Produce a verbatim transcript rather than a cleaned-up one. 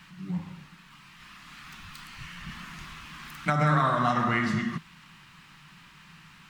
Now, there are a lot of ways we